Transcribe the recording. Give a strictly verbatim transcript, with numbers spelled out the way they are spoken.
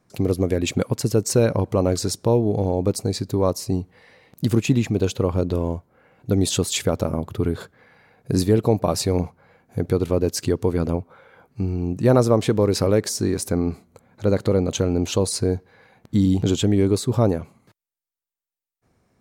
z kim rozmawialiśmy o C C C, o planach zespołu, o obecnej sytuacji i wróciliśmy też trochę do, do Mistrzostw Świata, o których z wielką pasją Piotr Wadecki opowiadał. Ja nazywam się Borys Aleksy, jestem redaktorem naczelnym Szosy i życzę miłego słuchania.